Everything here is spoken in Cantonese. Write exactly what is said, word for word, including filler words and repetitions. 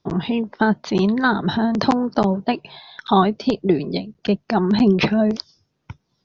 重慶發展南向通道的海鐵聯營極感興趣